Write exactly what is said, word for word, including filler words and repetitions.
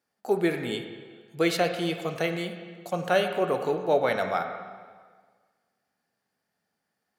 कबीरनि बैसाखी खन्थाइनि खन्थाइ गद'खौ बावबाय नामा?